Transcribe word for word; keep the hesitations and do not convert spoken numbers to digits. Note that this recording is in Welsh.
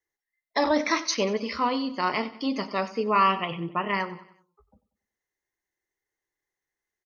Yr oedd Catrin wedi rhoi iddo ergyd ar draws ei war a'i hymbarel.